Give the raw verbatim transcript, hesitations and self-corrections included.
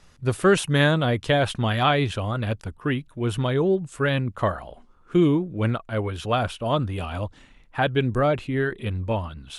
The first man I cast my eyes on at the creek was my old friend Carl, who, when I was last on the isle, had been brought here in bonds.